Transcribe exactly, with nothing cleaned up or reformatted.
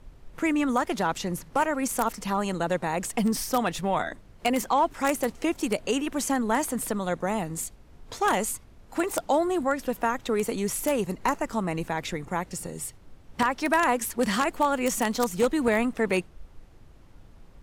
premium luggage options, buttery soft Italian leather bags, and so much more. And is all priced at fifty to eighty percent less than similar brands. Plus, Quince only works with factories that use safe and ethical manufacturing practices. Pack your bags with high-quality essentials you'll be wearing for vacation.